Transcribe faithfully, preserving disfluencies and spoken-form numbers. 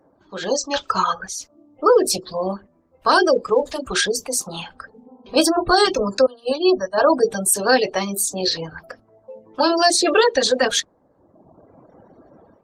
Уже смеркалось, было тепло, падал крупный пушистый снег. Видимо, поэтому Тоня и Лида дорогой танцевали танец снежинок. Мой младший брат, ожидавший